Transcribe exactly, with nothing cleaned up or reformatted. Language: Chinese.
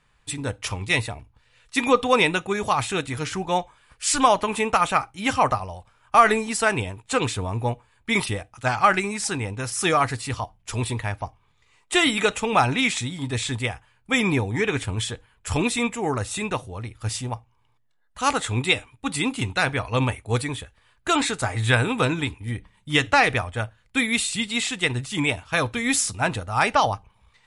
新的重建项目。经过多年的规划设计和施工，世贸东新大厦一号大楼二零一三年正式完工，并且在二零一四年的四月二十七号重新开放。这一个充满历史意义的事件为纽约这个城市重新注入了新的活力和希望。它的重建不仅仅代表了美国精神，更是在人文领域也代表着对于袭击事件的纪念，还有对于死难者的哀悼啊。